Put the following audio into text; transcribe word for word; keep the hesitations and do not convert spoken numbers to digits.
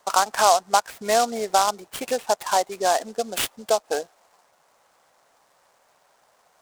Branka und Max Mirny waren die Titelverteidiger im gemischten Doppel.